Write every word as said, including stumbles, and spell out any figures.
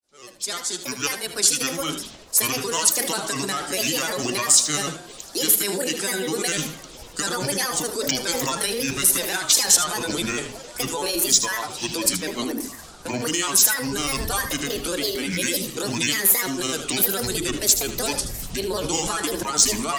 Ceea ce depășit de mult, să recunoaște toată lumea că ea românească este unică în lume, că românii au făcut-o pentru a trăi peste veac și așa va rămâne, când vom exista cu toții pe pământ. România înseamnă toate teritoriile ei, România înseamnă toți românii de peste tot, din Moldova, din Transilvania,